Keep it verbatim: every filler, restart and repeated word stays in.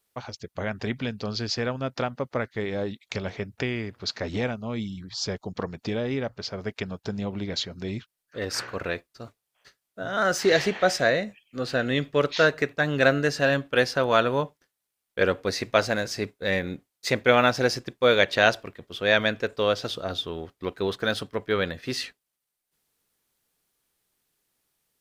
bajas, te pagan triple, entonces era una trampa para que, hay- que la gente pues cayera, ¿no? Y se comprometiera a ir a pesar de que no tenía obligación de ir. Es correcto. Ah, sí, así pasa, ¿eh? O sea, no importa qué tan grande sea la empresa o algo, pero pues sí pasan así, en- siempre van a hacer ese tipo de gachadas porque pues obviamente todo es a su, a su- lo que buscan es su propio beneficio.